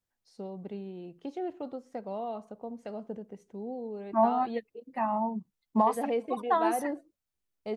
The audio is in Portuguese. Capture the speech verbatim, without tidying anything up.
sobre que tipo de produto você gosta, como você gosta da textura e tal. Oh, E aí legal. eu já Mostra a recebi importância. vários,